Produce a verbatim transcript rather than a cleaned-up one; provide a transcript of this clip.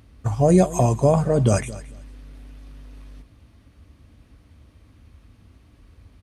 رادارهای آگاه را داریم.